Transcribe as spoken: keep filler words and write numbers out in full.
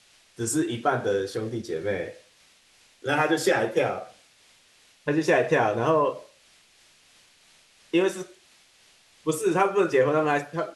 只是一半的兄弟姐妹，然后他就吓一跳，他就吓一跳，然后因为是不是他不能结婚，他们还他